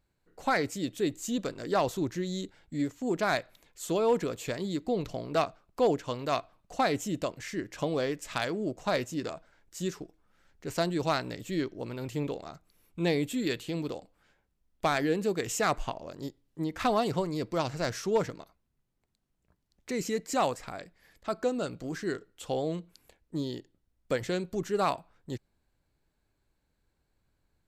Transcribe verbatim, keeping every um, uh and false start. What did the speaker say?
会计最基本的要素之一，与负债所有者权益共同的构成的会计等式，成为财务会计的基础。这三句话哪句我们能听懂啊？哪句也听不懂，把人就给吓跑了。你你看完以后，你也不知道他在说什么。这些教材，它根本不是从你本身不知道，你